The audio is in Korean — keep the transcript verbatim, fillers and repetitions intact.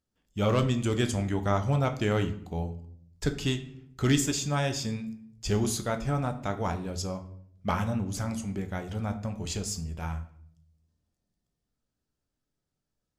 여러 민족의 종교가 혼합되어 있고 특히 그리스 신화의 신 제우스가 태어났다고 알려져 많은 우상 숭배가 일어났던 곳이었습니다.